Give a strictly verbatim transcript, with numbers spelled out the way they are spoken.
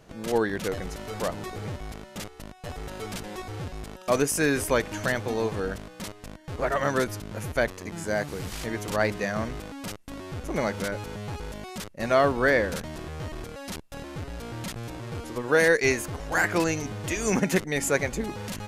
warrior tokens, probably. Oh, this is like trample over. Oh, I don't remember its effect exactly. Maybe it's ride down? Something like that. And our rare. So the rare is Crackling Doom. It took me a second to